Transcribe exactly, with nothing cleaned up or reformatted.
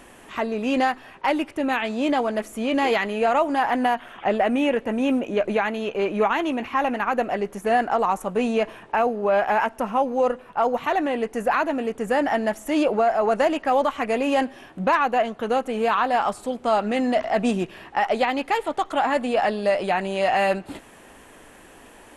المحللين الاجتماعيين والنفسيين يعني يرون أن الأمير تميم يعني يعاني من حالة من عدم الاتزان العصبي أو التهور أو حالة من عدم الاتزان النفسي، وذلك وضح جليا بعد انقضاضه على السلطة من أبيه. يعني كيف تقرأ هذه يعني